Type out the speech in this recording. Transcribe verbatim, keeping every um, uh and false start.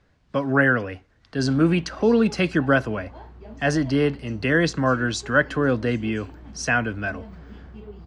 but rarely does a movie totally take your breath away, as it did in Darius Marder's directorial debut, Sound of Metal.